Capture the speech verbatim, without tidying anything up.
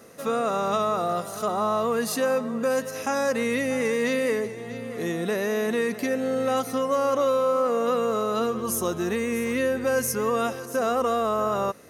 فاخا وشبت حريق إلين كل أخضر بصدري بس واحترى.